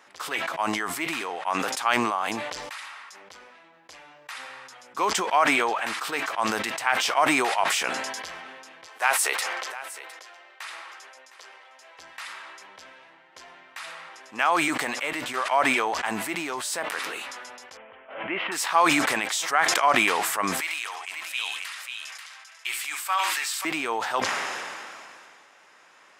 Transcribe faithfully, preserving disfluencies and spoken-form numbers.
Click on your video on the timeline. Go to audio and click on the detach audio option. That's it. That's it. Now you can edit your audio and video separately. This is how you can extract audio from video in Veed. If you found this video helpful,